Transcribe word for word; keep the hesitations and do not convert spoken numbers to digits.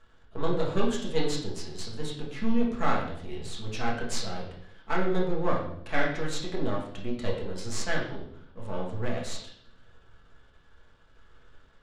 Among the host of instances of this peculiar pride of his which I could cite, I remember one, characteristic enough to be taken as a sample of all the rest.